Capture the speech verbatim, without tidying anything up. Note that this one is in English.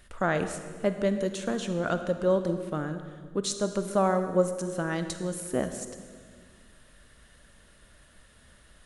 Price had been the treasurer of the building fund, which the bazaar was designed to assist.